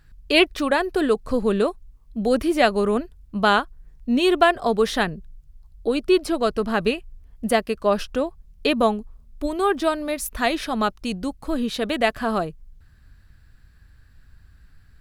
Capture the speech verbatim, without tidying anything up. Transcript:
এর চূড়ান্ত লক্ষ্য হল বোধিজাগরণ বা নির্বাণ অবসান, ঐতিহ্যগতভাবে, যাকে কষ্ট এবং পুনর্জন্মের স্থায়ী সমাপ্তি দুঃখ হিসাবে দেখা হয়।